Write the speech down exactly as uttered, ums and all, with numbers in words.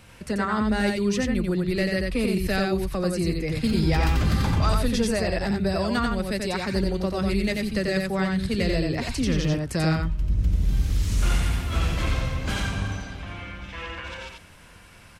عامة يجنب البلاد الكارثة وفق وزير الداخلية. وفي الجزائر أنباء عن وفاة أحد المتظاهرين في تدافع خلال الاحتجاجات.